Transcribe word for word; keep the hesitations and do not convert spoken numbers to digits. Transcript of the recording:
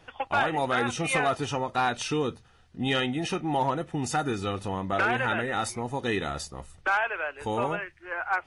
آقای مابعدی چون صحبت شما قطع شد، میانگین شد ماهانه پانصد هزار تومان برای بله همه بله. اصناف و غیر اصناف. بله بله. خب